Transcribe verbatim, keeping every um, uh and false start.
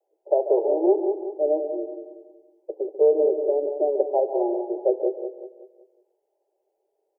Oklahoma Energy, a consortium of Samsung the pipeline to protect us.